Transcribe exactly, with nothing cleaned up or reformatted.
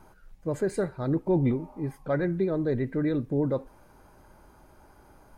Professor Hanukoglu is currently on the editorial board of